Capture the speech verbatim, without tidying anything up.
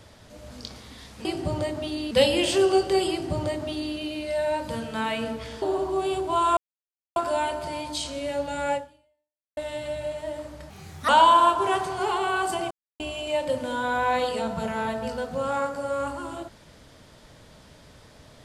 Ибалаби, да и жила, да и балаби, Адонай, ой, богатый человек. А брат Лазарь, Адонай, обрамила бога.